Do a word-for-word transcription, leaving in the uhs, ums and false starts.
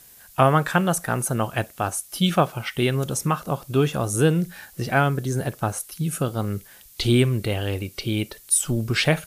Aber man kann das Ganze noch etwas tiefer verstehen und es macht auch durchaus Sinn, sich einmal mit diesen etwas tieferen Themen der Realität zu beschäftigen.